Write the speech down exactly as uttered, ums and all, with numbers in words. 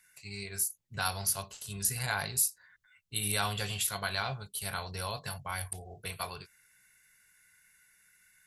que eles davam só quinze reais. E aonde a gente trabalhava, que era a Aldeota, é um bairro bem valorizado.